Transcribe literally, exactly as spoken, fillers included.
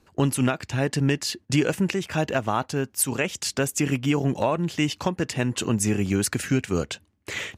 Und Sunak teilte mit, die Öffentlichkeit erwarte zu Recht, dass die Regierung ordentlich, kompetent und seriös geführt wird.